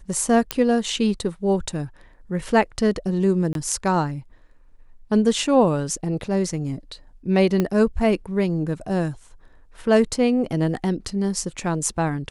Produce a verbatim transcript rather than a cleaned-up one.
The circular sheet of water reflected a luminous sky, and the shores enclosing it made an opaque ring of earth, floating in an emptiness of transparent